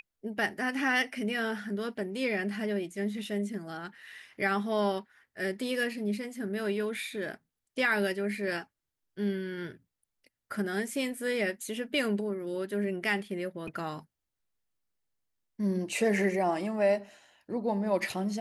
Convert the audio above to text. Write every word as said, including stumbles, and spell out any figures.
嗯本，但他肯定很多本地人他就已经去申请了，然后呃，第一个是你申请没有优势，第二个就是，嗯，可能薪资也其实并不如就是你干体力活高。嗯，确实是这样，因为如果没有长期